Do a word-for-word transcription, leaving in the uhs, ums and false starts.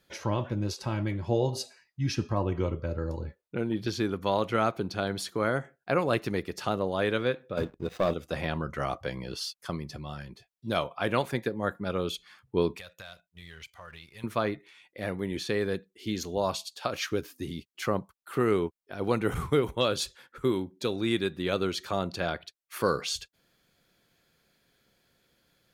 Trump and this timing holds, you should probably go to bed early. No need to see the ball drop in Times Square. I don't like to make a ton of light of it, but the thought of the hammer dropping is coming to mind. No, I don't think that Mark Meadows will get that New Year's party invite. And when you say that he's lost touch with the Trump crew, I wonder who it was who deleted the other's contact first.